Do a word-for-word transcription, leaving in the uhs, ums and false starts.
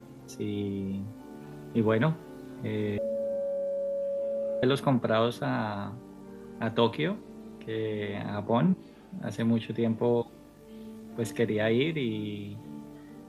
Sí. Y bueno, eh, los comprados a, a Tokio, que a Japón. Hace mucho tiempo pues quería ir y